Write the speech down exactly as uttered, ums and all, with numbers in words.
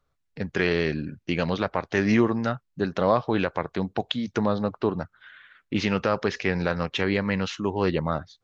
entre el, digamos, la parte diurna del trabajo y la parte un poquito más nocturna. Y si notaba pues que en la noche había menos flujo de llamadas.